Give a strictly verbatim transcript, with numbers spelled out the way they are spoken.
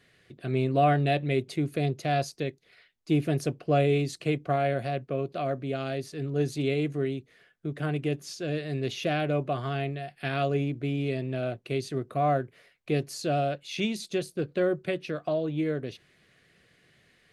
I mean, Larned made two fantastic defensive plays. Kate Pryor had both R B Is, and Lizzie Avery, who kind of gets uh, in the shadow behind Allie B and uh, Casey Ricard, gets uh, she's just the third pitcher all year to